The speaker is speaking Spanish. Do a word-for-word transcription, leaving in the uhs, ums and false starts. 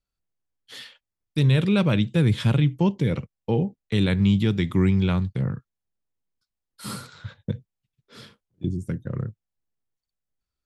¿Tener la varita de Harry Potter o el anillo de Green Lantern? Eso está cabrón.